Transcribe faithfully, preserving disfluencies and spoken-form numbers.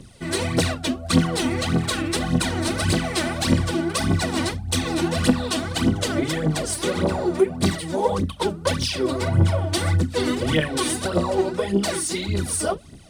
Я не стала бы пить водку по черному, я не стала бы носиться